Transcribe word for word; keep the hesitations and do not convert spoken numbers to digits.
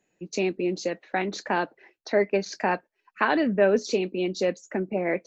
Championship, French Cup, Turkish Cup. How do those championships compare